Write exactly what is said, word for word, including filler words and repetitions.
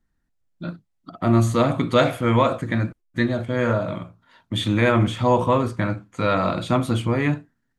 انا الصراحه كنت رايح في وقت كانت الدنيا فيها مش اللي هي مش هوا خالص، كانت آه، شمسة شويه.